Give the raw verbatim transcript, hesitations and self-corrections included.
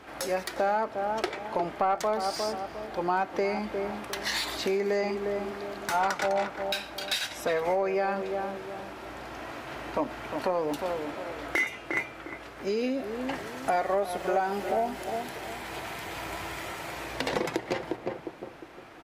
Ya está con papas, tomate, chile, ajo, cebolla, to todo. Y arroz blanco.